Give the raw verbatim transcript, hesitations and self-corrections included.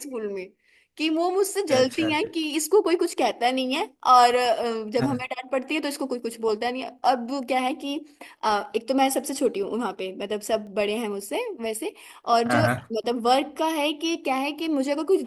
School में कि वो मुझसे जलती अच्छा हैं अच्छा। कि इसको कोई कुछ कहता नहीं है, और अ, जब हाँ हमें डांट पड़ती है तो इसको कोई कुछ बोलता नहीं है। अब वो क्या है कि अ, एक तो मैं सबसे छोटी हूँ वहां पे, मतलब सब बड़े हैं मुझसे वैसे। और हाँ जो हाँ। मतलब वर्क का है कि क्या है कि मुझे अगर कुछ